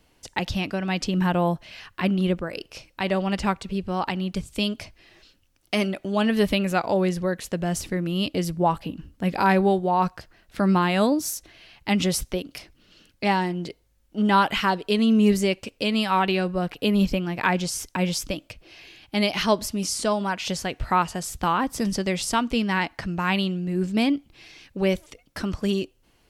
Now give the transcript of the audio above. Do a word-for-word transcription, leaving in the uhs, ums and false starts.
I can't go to my team huddle. I need a break. I don't want to talk to people. I need to think. And one of the things that always works the best for me is walking. Like I will walk for miles and just think and not have any music, any audiobook, anything. Like I just, I just think. And it helps me so much just like process thoughts. And so there's something that combining movement with complete